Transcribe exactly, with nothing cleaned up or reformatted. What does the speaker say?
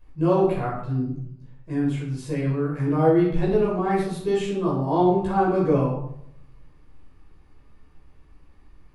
"No, captain," answered the sailor, "and I repented of my suspicion a long time ago."